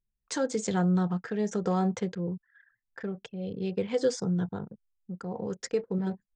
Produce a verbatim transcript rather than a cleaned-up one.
잊혀지질 않나 봐. 그래서 너한테도 그렇게 얘기를 해 줬었나 봐. 그러니까 어떻게 보면